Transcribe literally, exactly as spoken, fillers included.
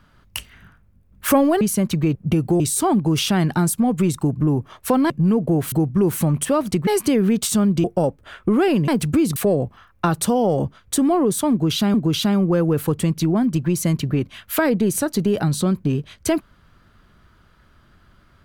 From when centigrade they go, the sun go shine and small breeze go blow. For night no go go blow from twelve degrees. Next day reach Sunday up. Rain, night breeze fall at all. Tomorrow sun go shine go shine well well for twenty-one degrees centigrade. Friday, Saturday and Sunday temp